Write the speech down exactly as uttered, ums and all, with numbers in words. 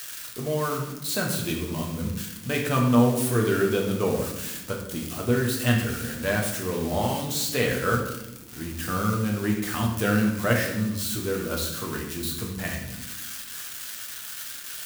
The more sensitive among them may come no further than the door, but the others enter, and after a long stare, return and recount their impressions to their less courageous companion.